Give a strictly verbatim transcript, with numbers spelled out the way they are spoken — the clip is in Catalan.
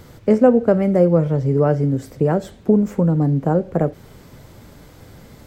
És l'abocament d'aigües residuals industrials punt fonamental per a